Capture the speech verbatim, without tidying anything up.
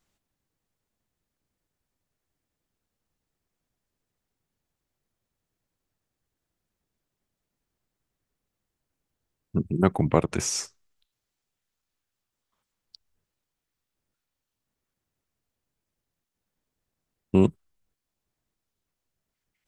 No compartes. Mm,